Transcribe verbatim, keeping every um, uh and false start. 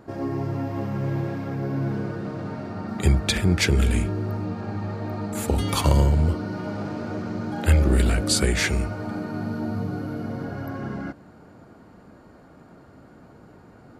intentionally for calm and relaxation.